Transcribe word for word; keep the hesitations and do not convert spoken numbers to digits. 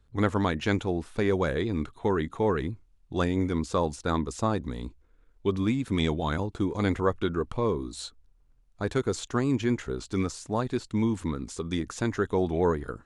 Whenever my gentle Fayaway and Cory Cory, laying themselves down beside me, would leave me a while to uninterrupted repose, I took a strange interest in the slightest movements of the eccentric old warrior.